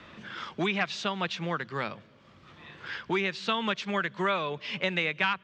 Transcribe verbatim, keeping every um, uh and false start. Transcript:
We have so much more to grow. We have so much more to grow in the agape